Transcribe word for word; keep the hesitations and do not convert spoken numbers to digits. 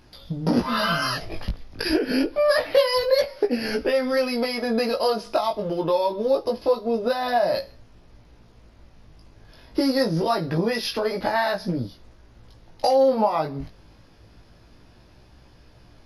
Man, they really made this nigga unstoppable, dog. What the fuck was that? He just like glitched straight past me. Oh my